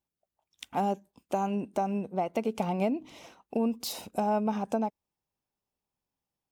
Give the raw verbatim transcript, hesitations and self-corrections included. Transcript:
äh, dann, dann weitergegangen und äh, man hat dann